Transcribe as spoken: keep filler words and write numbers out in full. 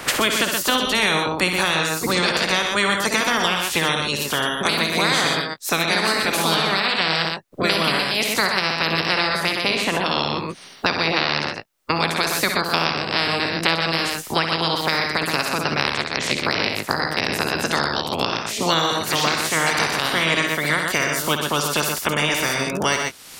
We should still do, because we were together, we were together last year on Easter on we vacation. Were. So we gotta work in Florida. We making Easter happen at our vacation home that we had, which was super fun. And Devin is like a little fairy princess with the magic that she creates for her kids, and it's adorable to watch. Well, so last year I got to create it for your kids, which was just amazing. Like,